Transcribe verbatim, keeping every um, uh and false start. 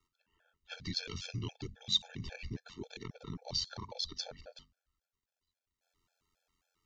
Für diese Erfindung der Bluescreen-Technik wurde er mit einem Oscar ausgezeichnet.